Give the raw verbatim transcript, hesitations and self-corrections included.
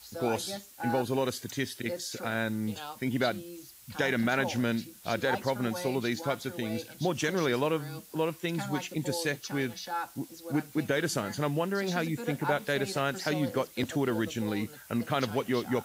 of course, so guess, uh, involves a lot of statistics and you know, thinking about data management, she, she uh, data provenance, all of these types of things. More generally, a lot of a lot of things which like intersect with with, with data science. And I'm wondering so how you think about data science, how you got into it originally, and kind of what your your